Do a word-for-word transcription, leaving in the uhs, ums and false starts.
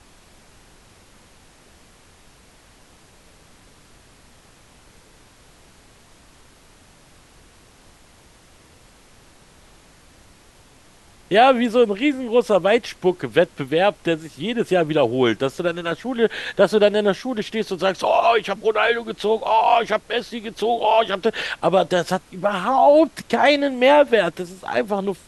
Ja, wie so ein riesengroßer Weitspuck-Wettbewerb, der sich jedes Jahr wiederholt. Dass du dann in der Schule, dass du dann in der Schule stehst und sagst, oh, ich habe Ronaldo gezogen, oh, ich habe Messi gezogen, oh, ich habe... Aber das hat überhaupt keinen Mehrwert. Das ist einfach nur